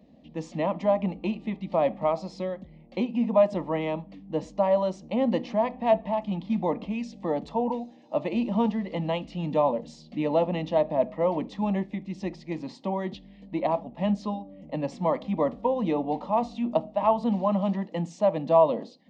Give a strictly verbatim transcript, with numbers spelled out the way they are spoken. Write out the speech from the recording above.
The Snapdragon eight fifty-five processor, eight gigabytes of RAM, the stylus, and the trackpad packing keyboard case for a total of eight hundred nineteen dollars. The eleven inch iPad Pro with two hundred fifty-six gigs of storage, the Apple Pencil, and the Smart Keyboard Folio will cost you one thousand one hundred seven dollars.